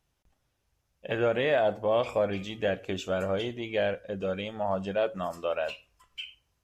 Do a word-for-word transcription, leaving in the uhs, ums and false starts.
اداره اتباع خارجی در کشورهای دیگر اداره مهاجرت نام دارد.